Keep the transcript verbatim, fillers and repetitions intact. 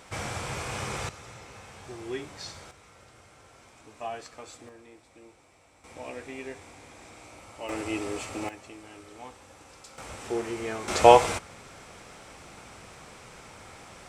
The leaks. Advised customer needs new water heater. Water heater is from nineteen ninety-one. forty gallon tall.